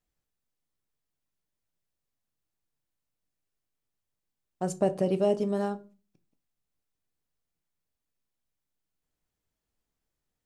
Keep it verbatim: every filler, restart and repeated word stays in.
Aspetta, ripetimela.